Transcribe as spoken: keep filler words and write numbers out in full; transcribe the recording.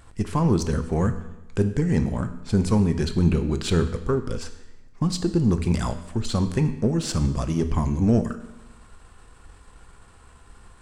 It follows, therefore, that Barrymore, since only this window would serve a purpose, must have been looking out for something or somebody upon the moor.